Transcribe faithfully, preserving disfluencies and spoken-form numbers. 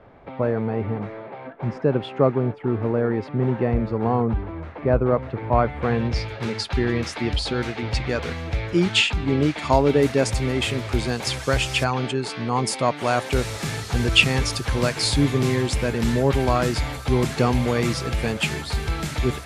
player mayhem. Instead of struggling through hilarious mini-games alone, gather up to five friends and experience the absurdity together. Each unique holiday destination presents fresh challenges, non-stop laughter, and the chance to collect souvenirs that immortalize your Dumb Ways adventures. With